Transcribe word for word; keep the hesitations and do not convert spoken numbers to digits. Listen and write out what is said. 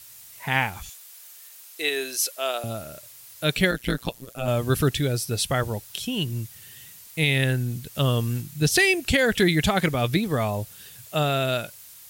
half is uh, a character called, uh, referred to as the Spiral King. And um, the same character you're talking about, Vibral, uh,